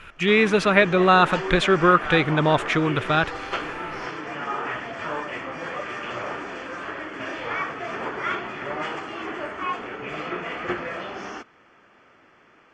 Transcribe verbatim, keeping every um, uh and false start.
Jesus, I had to laugh at Pisser Burke taking them off chewing the fat.